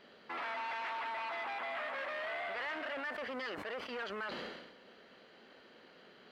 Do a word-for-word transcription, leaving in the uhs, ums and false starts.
Gran remate final, precios más...